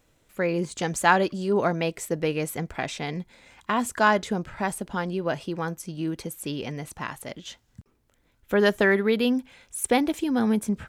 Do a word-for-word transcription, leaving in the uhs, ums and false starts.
phrase jumps out at you or makes the biggest impression. Ask God to impress upon you what He wants you to see in this passage. For the third reading, spend a few moments in